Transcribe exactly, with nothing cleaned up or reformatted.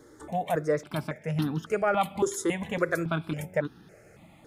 को एडजस्ट कर सकते हैं। उसके बाद आपको सेव के बटन पर क्लिक कर